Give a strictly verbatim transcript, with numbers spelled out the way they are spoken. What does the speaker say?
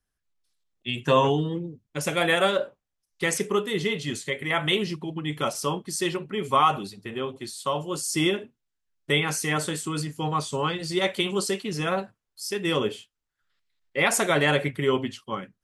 Então, essa galera quer se proteger disso, quer criar meios de comunicação que sejam privados, entendeu? Que só você tem acesso às suas informações e a quem você quiser cedê-las. Essa galera que criou o Bitcoin.